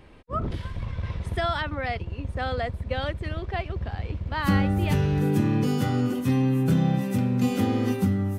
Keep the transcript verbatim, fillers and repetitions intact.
So I'm ready. So let's go to Ukay Ukay. Bye. See ya.